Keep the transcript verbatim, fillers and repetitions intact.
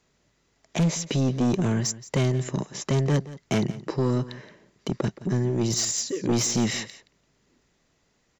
S P D R stands for Standard and Poor's Department Receive.